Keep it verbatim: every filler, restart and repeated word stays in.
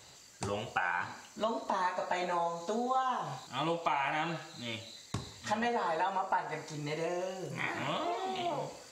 ลงป่าลงป่ากับไปนองตัวเอาลงป่านั้นนี่ขั้นได้หลายแล้วมาปั่นกันกินเด้อ